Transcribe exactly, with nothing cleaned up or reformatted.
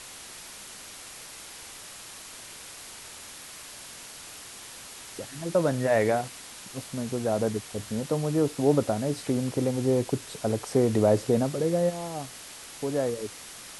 Channel तो बन जाएगा, उसमें कुछ ज़्यादा दिक्कत नहीं है। तो मुझे उस वो बताना, स्ट्रीम के लिए मुझे कुछ अलग से डिवाइस लेना पड़ेगा या हो जाएगा?